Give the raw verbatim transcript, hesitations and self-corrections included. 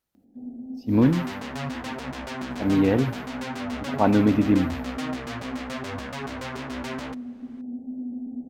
Simone, parmi elles, on croit nommer des démons.